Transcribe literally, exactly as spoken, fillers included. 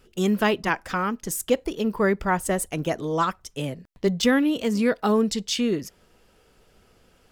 invite dot com to skip the inquiry process and get locked in. The journey is your own to choose.